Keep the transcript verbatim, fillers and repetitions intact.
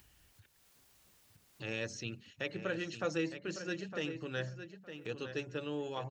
É, sim. É que pra gente fazer isso precisa de tempo, né? Eu tô tentando